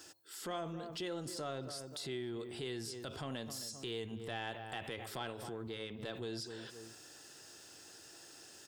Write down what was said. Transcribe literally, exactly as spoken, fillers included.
From Jalen Suggs to his opponents in that epic Final Four game that was